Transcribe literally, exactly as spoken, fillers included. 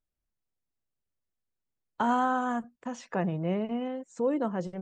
ああ、確かにね。そういうの始